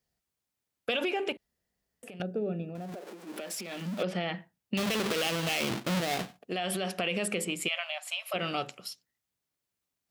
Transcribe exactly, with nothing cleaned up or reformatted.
Pero fíjate que no tuvo ninguna participación, o sea, nunca lo pelaron a él. O sea, las, las parejas que se hicieron así fueron otros.